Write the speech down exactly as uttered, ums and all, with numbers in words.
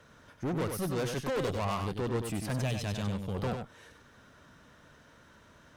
如果资格是够的话，就多多去参加一下这样的活动。